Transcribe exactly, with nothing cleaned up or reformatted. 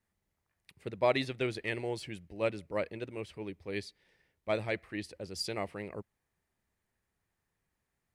For the bodies of those animals whose blood is brought into the most holy place by the high priest as a sin offering are